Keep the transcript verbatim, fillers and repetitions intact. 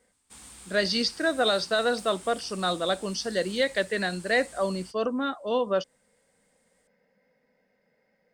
Registre de les dades del personal de la Conselleria que tenen dret a uniforme o vestit.